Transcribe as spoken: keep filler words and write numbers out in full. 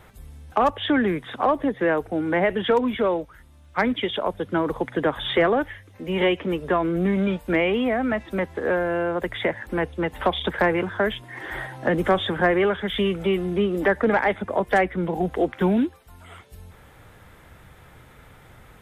Absoluut, altijd welkom. We hebben sowieso handjes altijd nodig op de dag zelf. Die reken ik dan nu niet mee, hè, met, met uh, wat ik zeg, met, met vaste vrijwilligers. Uh, die vaste vrijwilligers, die, die, die, daar kunnen we eigenlijk altijd een beroep op doen.